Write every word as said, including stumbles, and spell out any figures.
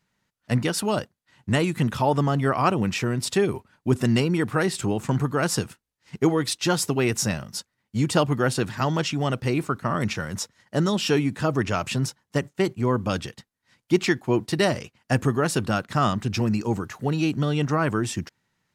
And guess what? Now you can call them on your auto insurance too with the Name Your Price tool from Progressive. It works just the way it sounds. You tell Progressive how much you want to pay for car insurance, and they'll show you coverage options that fit your budget. Get your quote today at progressive dot com to join the over twenty-eight million drivers who...